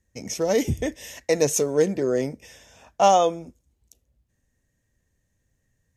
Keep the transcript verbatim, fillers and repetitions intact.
things, right? And the surrendering. Um,